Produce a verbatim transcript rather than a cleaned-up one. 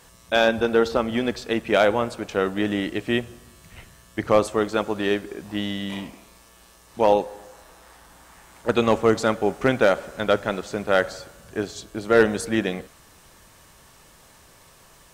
And then there are some Unix A P I ones which are really iffy, because, for example, the the well, I don't know. For example, printf and that kind of syntax is is very misleading.